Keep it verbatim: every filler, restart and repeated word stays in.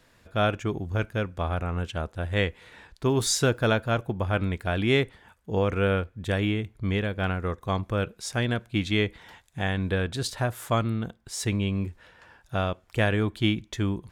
कलाकार जो उभर कर बाहर आना चाहता है तो उस कलाकार को बाहर निकालिए और जाइए मेरा गाना डॉट कॉम पर साइन अप कीजिए and just have fun singing karaoke to